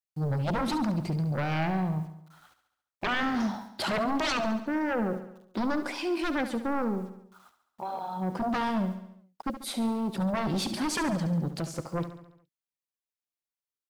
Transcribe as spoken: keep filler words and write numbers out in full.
막 이런 생각이 드는 거야. 아, 잘도 안 하고 너무 쾌해가지고. 아, 근데 그치, 정말 이십사 시간 잠을 못 잤어. 그걸